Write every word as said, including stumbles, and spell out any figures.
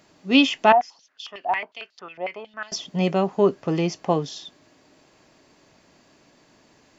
Which bus should I take to Radin Mas Neighbourhood Police Post?